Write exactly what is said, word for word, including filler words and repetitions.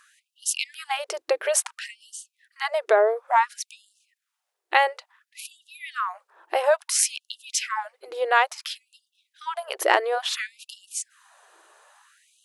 He emulated the Crystal Palace in Edinburgh where I was born. And before very long, I hope to see every town in the United Kingdom holding its annual show of geese.